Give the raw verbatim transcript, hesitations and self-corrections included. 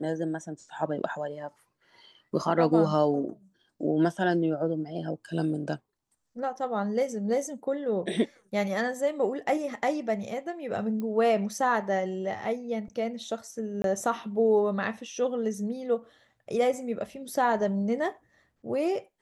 لازم مثلا صحابها يبقوا حواليها ويخرجوها و... ومثلا يقعدوا معاها والكلام من ده. لا طبعا لازم لازم كله يعني انا زي ما بقول اي اي بني ادم يبقى من جواه مساعدة لايا كان الشخص اللي صاحبه معاه في الشغل زميله، لازم يبقى فيه مساعدة مننا و